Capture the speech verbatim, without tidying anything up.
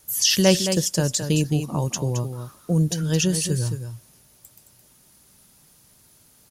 schlechtester Drehbuchautor und Regisseur.